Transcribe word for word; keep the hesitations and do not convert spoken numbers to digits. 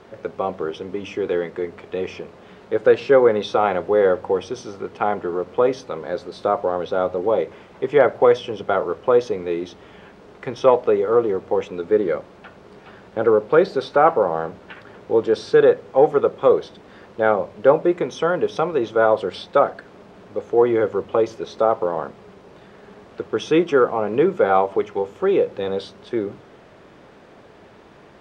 at the bumpers and be sure they're in good condition. If they show any sign of wear, of course, this is the time to replace them as the stopper arm is out of the way. If you have questions about replacing these, consult the earlier portion of the video. Now, to replace the stopper arm, we'll just sit it over the post. Now, don't be concerned if some of these valves are stuck before you have replaced the stopper arm. The procedure on a new valve, which will free it then, is to